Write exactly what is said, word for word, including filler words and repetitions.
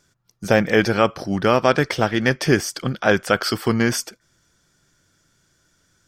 Sein älterer Bruder war der Klarinettist und Altsaxophonist